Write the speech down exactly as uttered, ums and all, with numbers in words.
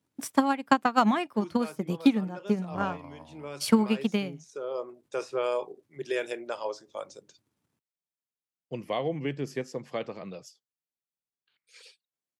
伝わり方がマイクを通してできるんだっていうのがああ。衝撃で。meistens, ähm, dass wir mit leeren Händen nach Hause gefahren sind. Und warum wird es jetzt am Freitag anders?